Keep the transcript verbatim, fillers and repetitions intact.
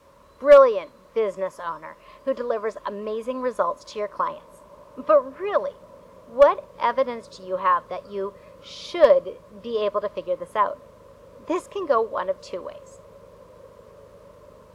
brilliant business owner who delivers amazing results to your clients. But really, what evidence do you have that you should be able to figure this out? This can go one of two ways.